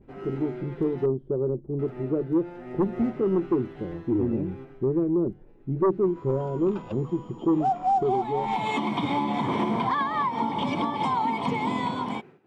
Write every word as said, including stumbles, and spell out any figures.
그리고 김포에서 시작하는 풍도 두 가지의 공통점은 또 있어요. 음. 왜냐하면 이것을 대하는 당시 집권 세력의